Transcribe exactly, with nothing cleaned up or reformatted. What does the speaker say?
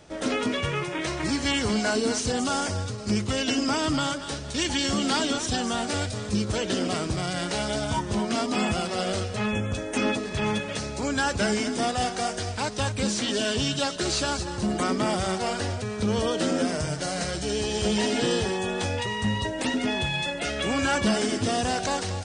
Hivi unayosema ni kweli mama, hivi unayosema ni kweli mama, mama. Unadai talaka hata kesi haijakwisha mama, unadai talaka